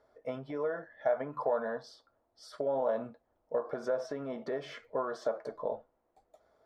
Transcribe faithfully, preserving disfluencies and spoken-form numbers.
angular, having corners, swollen, or possessing a dish or receptacle.